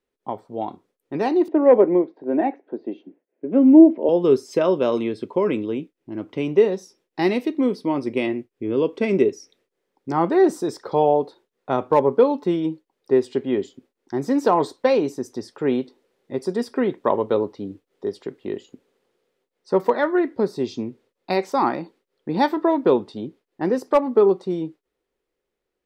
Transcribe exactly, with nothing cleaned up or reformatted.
of one. And then if the robot moves to the next position, we will move all those cell values accordingly and obtain this. And if it moves once again, we will obtain this. Now this is called a probability distribution. And since our space is discrete, it's a discrete probability distribution. So for every position xi, we have a probability, and this probability